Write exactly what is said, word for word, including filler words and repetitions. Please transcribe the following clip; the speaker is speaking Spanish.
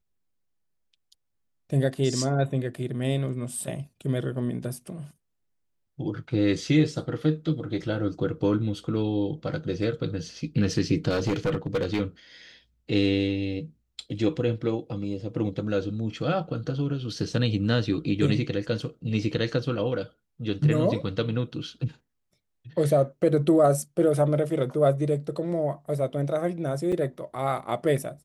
Tenga que ir más, tenga que ir menos, no sé. ¿Qué me recomiendas tú? Porque sí, está perfecto, porque claro, el cuerpo, el músculo para crecer, pues necesi- necesita cierta recuperación. Eh, yo, por ejemplo, a mí esa pregunta me la hacen mucho, ah, ¿cuántas horas usted está en el gimnasio? Y yo ni Sí. siquiera alcanzo, ni siquiera alcanzo la hora. Yo entreno en ¿No? cincuenta minutos. O sea, pero tú vas, pero o sea, me refiero, tú vas directo como, o sea, tú entras al gimnasio directo a, a pesas.